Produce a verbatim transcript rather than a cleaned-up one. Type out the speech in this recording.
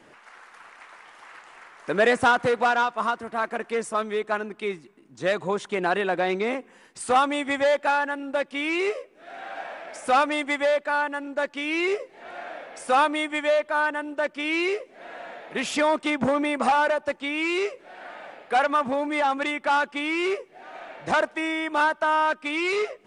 तो मेरे साथ एक बार आप हाथ उठा करके स्वामी विवेकानंद की जय घोष के नारे लगाएंगे। स्वामी विवेकानंद की, स्वामी विवेकानंद की, स्वामी विवेकानंद की। ऋषियों की भूमि भारत की, कर्म भूमि अमेरिका की, धरती माता की।